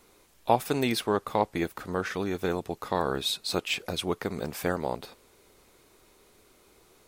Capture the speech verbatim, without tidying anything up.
Often these were a copy of commercially available cars such as Wickham and Fairmont.